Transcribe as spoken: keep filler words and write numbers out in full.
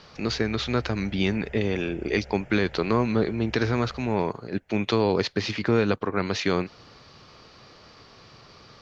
no sé, no suena tan bien el, el completo, ¿no? Me, me interesa más como el punto específico de la programación.